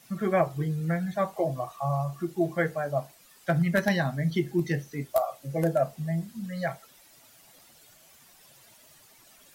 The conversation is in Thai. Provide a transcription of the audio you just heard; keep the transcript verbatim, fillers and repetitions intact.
คือแบบวินแม่งชอบโกงราคาคือกูเคยไปแบบแต่นี้ไปสยามแม่งคิดกูเจ็ดสิบอ่ะกูก็เลยแบบไม่ไม่อยาก